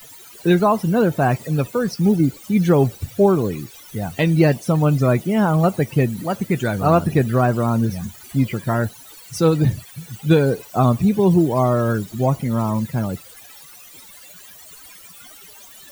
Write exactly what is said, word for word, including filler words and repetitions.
There's also another fact. In the first movie, he drove poorly. Yeah. And yet someone's like, yeah, I'll let the kid... Let the kid drive around. I'll let the kid drive around this yeah. future car. So the, the um, people who are walking around kind of like...